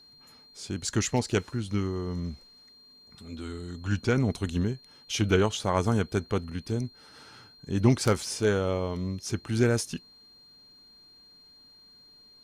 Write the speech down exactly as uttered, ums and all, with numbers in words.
C'est parce que je pense qu'il y a plus de, de gluten, entre guillemets. Je sais d'ailleurs, chez Sarrasin, il n'y a peut-être pas de gluten. Et donc, ça, c'est, euh, c'est plus élastique.